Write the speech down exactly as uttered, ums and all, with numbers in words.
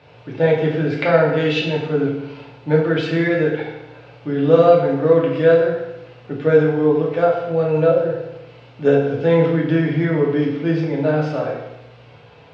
We thank you for this congregation and for the members here that we love and grow together. We pray that we'll look out for one another, that the things we do here will be pleasing in thy sight.